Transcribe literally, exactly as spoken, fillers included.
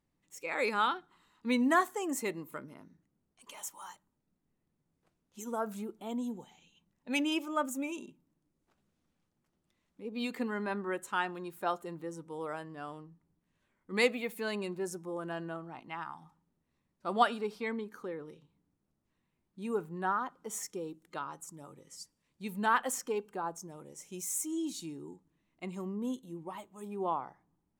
Scary, huh? I mean, nothing's hidden from him. And guess what? He loves you anyway. I mean, he even loves me. Maybe you can remember a time when you felt invisible or unknown. Or maybe you're feeling invisible and unknown right now. So I want you to hear me clearly. You have not escaped God's notice. You've not escaped God's notice. He sees you, and he'll meet you right where you are.